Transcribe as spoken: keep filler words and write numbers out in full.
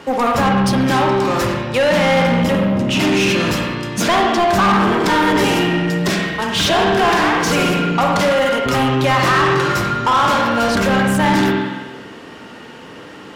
We're up to no good, you're heading to you should spend a lot of money on sugar and tea. Oh, did it make you happy? All of those drugs and